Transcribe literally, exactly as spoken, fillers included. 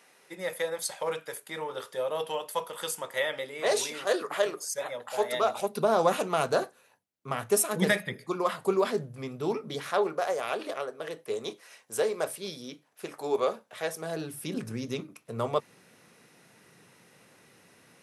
الدنيا فيها نفس حوار التفكير والاختيارات، وتقعد تفكر خصمك هيعمل ايه. ماشي حلو حلو. حط يعني. بقى حط بقى واحد مع ده مع تسعة تكتيك، كل واحد كل واحد من دول بيحاول بقى يعلي على دماغ التاني، زي ما في في الكوره حاجه اسمها الفيلد ريدنج، ان هم